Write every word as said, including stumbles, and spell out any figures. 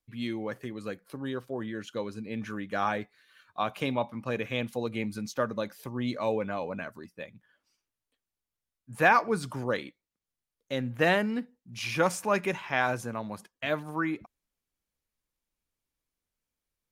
debut, I think it was like three or four years ago, as an injury guy. Uh, came up and played a handful of games and started like three oh and oh and everything. That was great. And then, just like it has in almost every